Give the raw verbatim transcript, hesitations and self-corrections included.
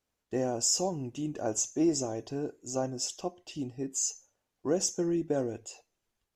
Der Song dient als B-Seite seines Top-Ten-Hits "Raspberry Beret".